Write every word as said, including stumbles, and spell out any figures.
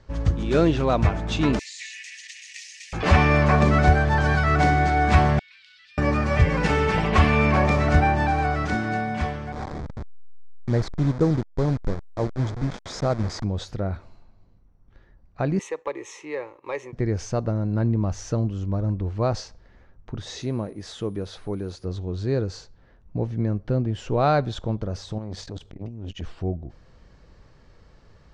e Ângela Martins. Na escuridão do pampa, alguns bichos sabem se mostrar. Alice parecia mais interessada na animação dos maranduvás, por cima e sob as folhas das roseiras, movimentando em suaves contrações seus peninhos de fogo.